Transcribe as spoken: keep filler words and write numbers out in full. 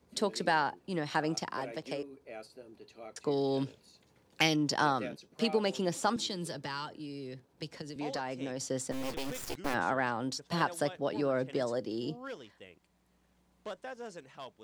talked about, you know, having to advocate school and um, people making assumptions about you because of your diagnosis and there being stigma around perhaps like what your ability. But that doesn't help with